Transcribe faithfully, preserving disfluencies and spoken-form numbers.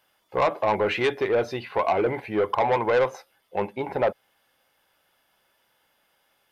Dort engagierte er sich vor allem für Commonwealth- und internationale